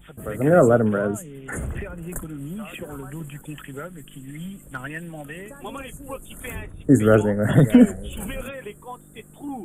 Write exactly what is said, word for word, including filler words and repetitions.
Ouais, j'en ai un là, le res. Et faire des économies sur le dos du contribuable qui, lui, n'a rien demandé. He's resing, right?